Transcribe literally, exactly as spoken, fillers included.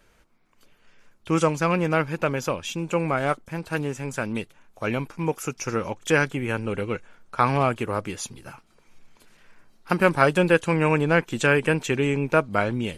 두 정상은 이날 회담에서 신종마약 펜타닐 생산 및 관련 품목 수출을 억제하기 위한 노력을 강화하기로 합의했습니다. 한편 바이든 대통령은 이날 기자회견 질의응답 말미에